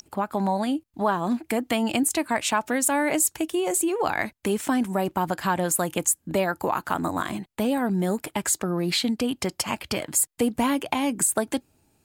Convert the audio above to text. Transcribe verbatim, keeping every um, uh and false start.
Guacamole? Well, good thing Instacart shoppers are as picky as you are. They find ripe avocados like it's their guac on the line. They are milk expiration date detectives. They bag eggs like the